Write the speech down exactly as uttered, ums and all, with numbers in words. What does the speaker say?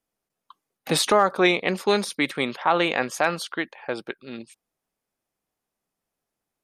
Historically, influence between Pali and Sanskrit has been found.